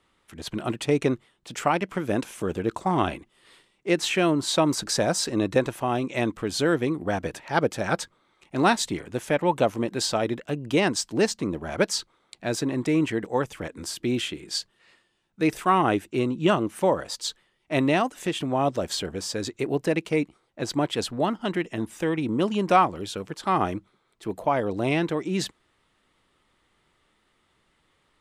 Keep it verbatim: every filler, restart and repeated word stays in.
Effort has been undertaken to try to prevent further decline. It's shown some success in identifying and preserving rabbit habitat, and last year the federal government decided against listing the rabbits as an endangered or threatened species. They thrive in young forests, and now the Fish and Wildlife Service says it will dedicate as much as one hundred thirty million dollars over time to acquire land or easement